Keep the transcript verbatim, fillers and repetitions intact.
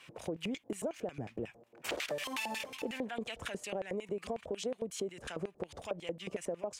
produits inflammables. Et deux mille vingt-quatre sera l'année des grands projets routiers, des travaux pour trois viaducs, à savoir